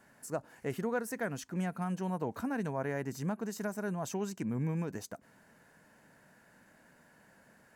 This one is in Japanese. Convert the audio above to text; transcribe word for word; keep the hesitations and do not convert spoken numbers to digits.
ですが、えー、広がる世界の仕組みや感情などをかなりの割合で字幕で知らされるのは正直ムムムでした。